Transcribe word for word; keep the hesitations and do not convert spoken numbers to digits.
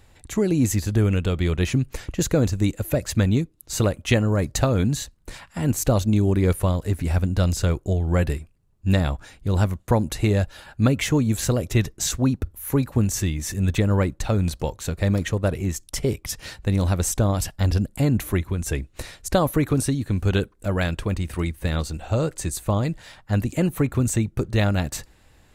It's really easy to do in Adobe Audition. Just go into the Effects menu, select Generate Tones, and start a new audio file if you haven't done so already. Now, you'll have a prompt here. Make sure you've selected Sweep Frequencies in the Generate Tones box, okay? Make sure that it is ticked. Then you'll have a start and an end frequency. Start frequency, you can put it around twenty-three thousand hertz, it's fine. And the end frequency, put down at